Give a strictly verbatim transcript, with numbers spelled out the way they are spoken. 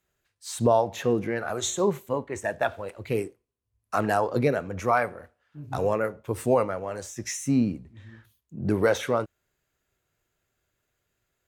small children. I was so focused at that point. Okay, I'm now, again, I'm a driver. Mm-hmm. I want to perform. I want to succeed. Mm-hmm. The restaurant